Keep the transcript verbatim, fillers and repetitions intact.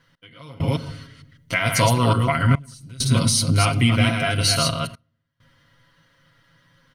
Like, oh, well, that's all the requirements? This must not be that bad a start.